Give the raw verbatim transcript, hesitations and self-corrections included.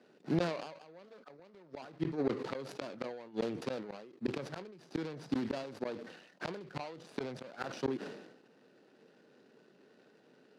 No, I, I wonder. I wonder why people would post that though on LinkedIn, right? Because how many students do you guys like? How many college students are actually